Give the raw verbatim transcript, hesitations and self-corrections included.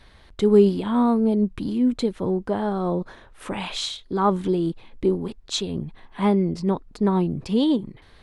to a young and beautiful girl, fresh, lovely, bewitching, and not nineteen.